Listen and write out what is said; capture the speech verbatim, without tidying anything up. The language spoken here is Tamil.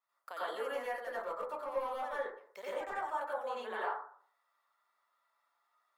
கல்லூரி நேரத்துல வகுப்புக்கு போகாமல் திரைப்படம் பார்க்க போனீங்களா?